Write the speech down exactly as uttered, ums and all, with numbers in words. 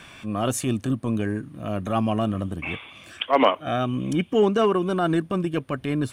அரசியல் திருப்பங்கள் ட்ராமாலாம் நடந்திருக்கு. ஆமாம். இப்போ வந்து அவர் வந்து நான் நிர்பந்திக்கப்பட்டேன்னு